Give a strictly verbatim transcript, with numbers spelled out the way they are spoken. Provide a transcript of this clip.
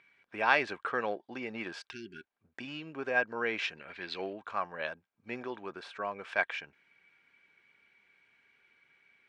The eyes of Colonel Leonidas Talbot beamed with admiration of his old comrade, mingled with a strong affection.